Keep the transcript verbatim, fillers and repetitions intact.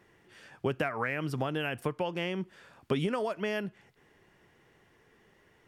with that Rams Monday Night Football game. But you know what, man?